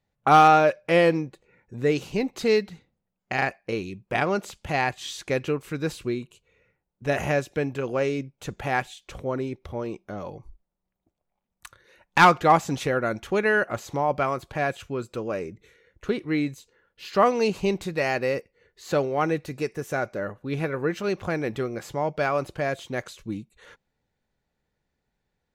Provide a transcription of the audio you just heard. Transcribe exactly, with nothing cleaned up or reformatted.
Uh, and they hinted at a balance patch scheduled for this week that has been delayed to patch twenty point oh. Alec Dawson shared on Twitter, a small balance patch was delayed. Tweet reads, strongly hinted at it, so wanted to get this out there. We had originally planned on doing a small balance patch next week.